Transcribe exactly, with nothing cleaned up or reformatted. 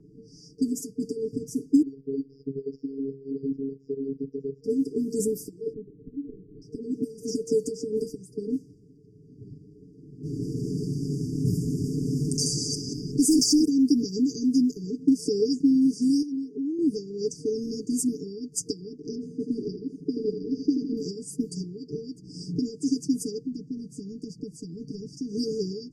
Die ist mit der Prinzipien und um diesen Fall diese Täter schon gefasst werden. Es entsteht ein Gemeinde an den alten Felsen hier unweit von diesem Ort gab auch die erste Leiche am ersten Tatort. Die hat sich jetzt von Seiten der Polizei und der Spezialkräfte hierher